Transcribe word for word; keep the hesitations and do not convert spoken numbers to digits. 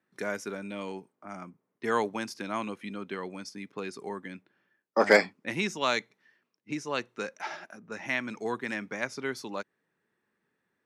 guys that I know. Um, Daryl Winston. I don't know if you know Daryl Winston. He plays organ. Okay. Um, and he's like, he's like the the Hammond organ ambassador. So like,